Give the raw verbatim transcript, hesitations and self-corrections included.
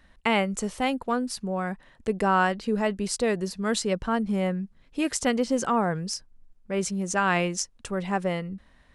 And to thank once more the God who had bestowed this mercy upon him, he extended his arms, raising his eyes toward heaven.